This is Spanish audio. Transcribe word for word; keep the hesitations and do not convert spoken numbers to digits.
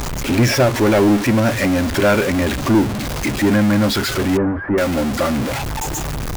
Lisa fue la última en entrar en el club y tiene menos experiencia montando.